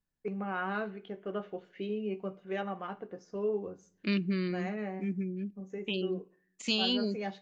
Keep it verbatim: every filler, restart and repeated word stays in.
Tem uma ave que é toda fofinha e quando tu vê ela mata pessoas, Uhum, né? uhum. Não sei se Sim, tu. Mas sim. assim, acho